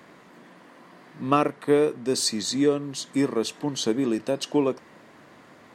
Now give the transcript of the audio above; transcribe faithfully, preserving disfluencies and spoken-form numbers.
Marca decisions i responsabilitats col·lectives.